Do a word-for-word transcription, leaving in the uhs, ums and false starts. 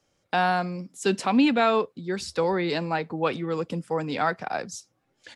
Um, so tell me about your story and like what you were looking for in the archives.